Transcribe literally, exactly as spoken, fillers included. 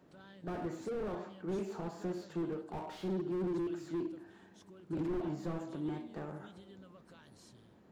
But the sale of racehorses through the auction due next week may not resolve the matter.